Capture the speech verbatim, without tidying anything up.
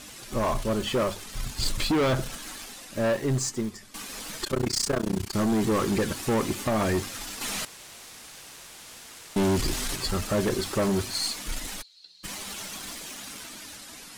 Oh, what a shot. It's pure uh, instinct. twenty-seven. So I'm going to go out and get the forty-five. Need, so if I get this problem, it's